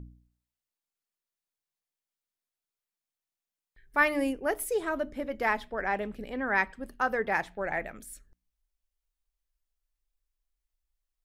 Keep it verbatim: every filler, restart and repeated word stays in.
Finally, let's see how the Pivot Dashboard item can interact with other dashboard items.